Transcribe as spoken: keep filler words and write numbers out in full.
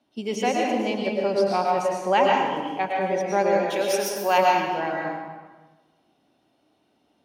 He decided to name the post office Blackie after his brother Joseph Blackie Brown.